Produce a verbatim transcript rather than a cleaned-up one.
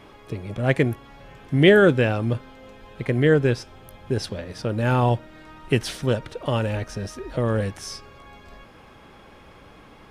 thingy, but I can mirror them. I can mirror this this way. So now it's flipped on axis, or it's